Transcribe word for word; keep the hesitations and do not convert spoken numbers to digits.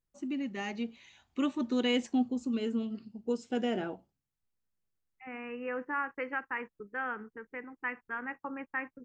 possibilidade para o futuro é esse concurso mesmo, um concurso federal. É, e eu já, você já está estudando? Se você não está estudando, é começar a estudar